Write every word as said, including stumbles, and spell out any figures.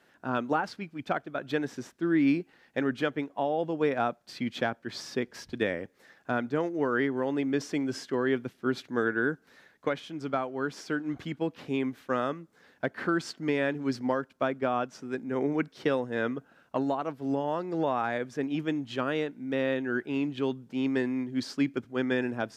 Um, last week we talked about Genesis three, and we're jumping all the way up to chapter six today. Um, don't worry, we're only missing the story of the first murder, questions about where certain people came from, a cursed man who was marked by God so that no one would kill him, a lot of long lives, and even giant men or angel demon who sleep with women and have